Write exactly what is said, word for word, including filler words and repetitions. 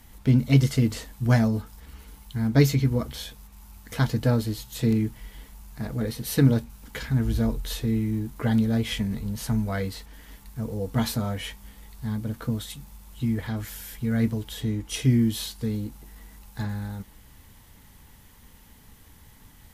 been edited well. Uh, basically what clatter does is to, uh, well, it's a similar kind of result to granulation in some ways, uh, or brassage, uh, but of course you have, you're able to choose the uh,